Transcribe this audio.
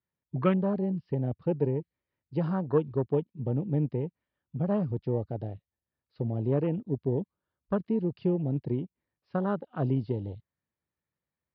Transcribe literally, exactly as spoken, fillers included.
ᱩᱜᱟᱱᱰᱟ ᱨᱮᱱ ᱥᱮᱱᱟ ᱯᱷᱟᱹᱫᱽ ᱨᱮ ᱡᱟᱦᱟᱸ ᱜᱚᱡᱼᱜᱚᱯᱚᱡ ᱵᱟᱹᱱᱩᱜ ᱢᱮᱱᱛᱮ ᱵᱟᱰᱟᱭ ᱦᱚᱪᱚ ᱟᱠᱟᱫᱟᱭ ᱥᱳᱢᱟᱞᱤᱭᱟ ᱨᱮᱱ ᱩᱯᱚᱼᱯᱨᱚᱛᱤᱨᱩᱠᱷᱤᱭᱟᱹ ᱢᱚᱱᱛᱨᱤ ᱥᱟᱞᱟᱫ ᱟᱞᱤ ᱡᱮᱞᱮ ᱾